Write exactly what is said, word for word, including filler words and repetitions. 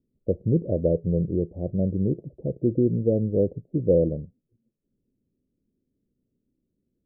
dass mitarbeitenden Ehepartnern die Möglichkeit gegeben werden sollte, zu wählen.